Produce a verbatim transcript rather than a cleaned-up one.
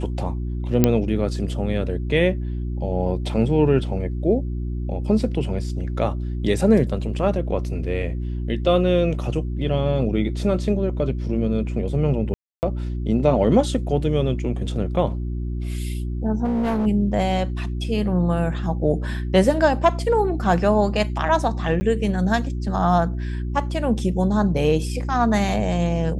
좋다. 그러면 우리가 지금 정해야 될 게 어, 장소를 정했고 어, 컨셉도 정했으니까 예산을 일단 좀 짜야 될 것 같은데 일단은 가족이랑 우리 친한 친구들까지 부르면은 총 여섯 명 정도 인당 얼마씩 거두면은 좀 괜찮을까? 여섯 명인데 파티룸을 하고, 내 생각에 파티룸 가격에 따라서 다르기는 하겠지만, 파티룸 기본 한 네 시간에